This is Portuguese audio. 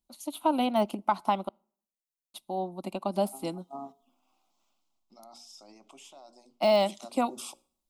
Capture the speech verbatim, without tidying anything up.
Acho que eu te falei, né? Aquele part-time, que eu, tipo, vou ter que acordar cedo. Ah, nossa, aí é puxado, hein? É, Ficar porque eu, depois.